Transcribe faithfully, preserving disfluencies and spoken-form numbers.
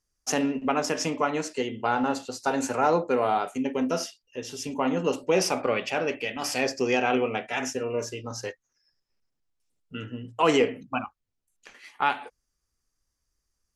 van a ser cinco años que van a estar encerrado, pero a fin de cuentas, esos cinco años los puedes aprovechar de que, no sé, estudiar algo en la cárcel o algo así, no sé. Ujú. Oye, bueno, ah,